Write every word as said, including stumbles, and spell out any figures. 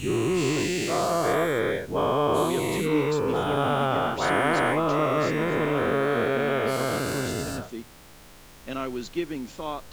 And I was giving thought